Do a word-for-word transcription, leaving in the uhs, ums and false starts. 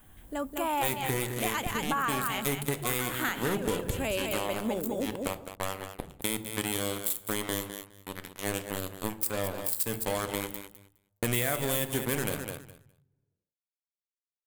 แล้วแกได้อธิบายไหมว่าอาหารที่อยู่ในเทรย์เป็นหมูหมู in the avalanche of internet.